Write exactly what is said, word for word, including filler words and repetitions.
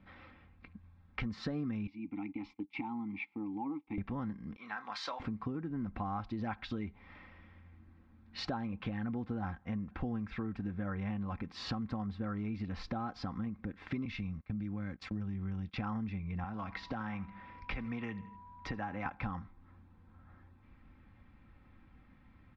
can seem easy, but I guess the challenge for a lot of people, and you know myself included in the past, is actually staying accountable to that and pulling through to the very end. Like, it's sometimes very easy to start something, but finishing can be where it's really, really challenging, you know, like staying committed to that outcome.